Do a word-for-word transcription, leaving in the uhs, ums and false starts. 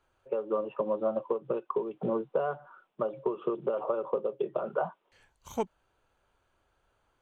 که از دانش آموزان خود به کووید نوزده مجبور شد درهای خود را ببندند. خب